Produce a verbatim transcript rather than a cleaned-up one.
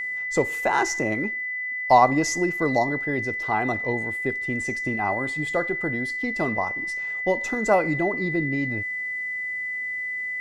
So fasting, obviously for longer periods of time, like over fifteen, sixteen hours, you start to produce ketone bodies. Well, it turns out you don't even need